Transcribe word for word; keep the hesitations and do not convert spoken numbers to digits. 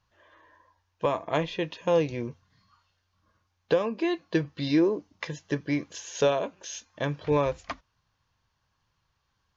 But I should tell you, don't get Dubuque, cause Dubuque sucks, and plus,